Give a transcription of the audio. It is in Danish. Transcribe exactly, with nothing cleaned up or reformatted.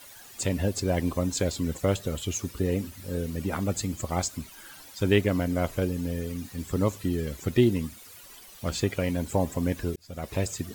tage en halv tallerken grøntsager som det første, og så supplere ind øh, med de andre ting for resten. Så lægger man i hvert fald en, en, en fornuftig øh, fordeling, og sikrer en eller anden form for mæthed, så der er plads til